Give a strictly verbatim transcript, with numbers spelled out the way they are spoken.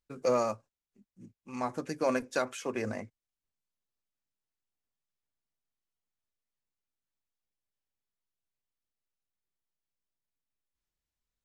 আহ মাথা থেকে অনেক চাপ সরিয়ে নেয়।